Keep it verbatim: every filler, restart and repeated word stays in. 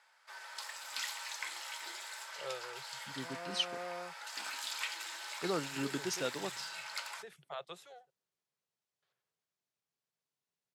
Euh, si tu B T S, je crois. Et non, le B T S c'est à droite. Faut faire attention.